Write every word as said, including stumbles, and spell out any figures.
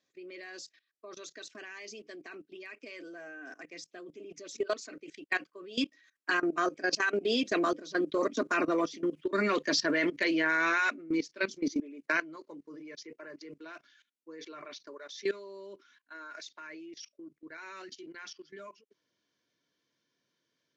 primeres coses que es farà és intentar ampliar aquesta utilització del certificat Covid en altres àmbits, en altres entorns, a part de l'oci nocturn, en el que sabem que hi ha més transmissibilitat, com podria ser, per exemple, la restauració, espais culturals, gimnasos, llocs...